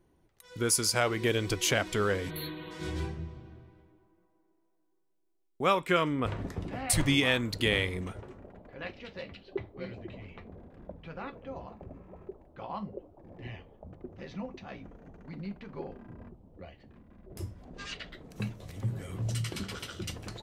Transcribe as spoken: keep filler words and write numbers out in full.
This is how we get into Chapter eight. Welcome to the end game. Collect your things. Where's the key? To that door. Gone. Damn. There's no time. We need to go. Right.